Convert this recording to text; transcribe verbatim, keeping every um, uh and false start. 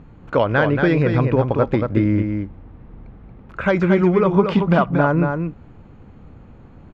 ก่อนหน้านี้ก็ยังเห็นทำตัวปกติดีใครจะไม่รู้เราก็คิดแบบนั้น